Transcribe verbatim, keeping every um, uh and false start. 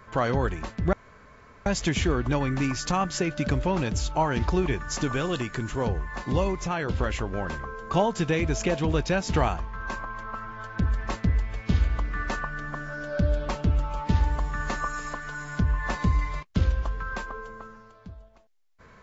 priority. Rest assured knowing these top safety components are included: stability control, low tire pressure warning. Call today to schedule a test drive.